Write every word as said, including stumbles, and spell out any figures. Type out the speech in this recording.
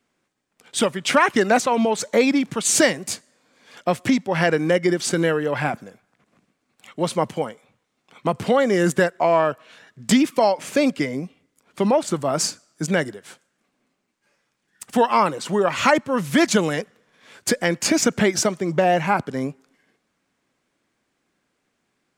So if you're tracking, that's almost eighty percent of people had a negative scenario happening. What's my point? My point is that our default thinking, for most of us, is negative. If we're honest, we're hyper vigilant to anticipate something bad happening.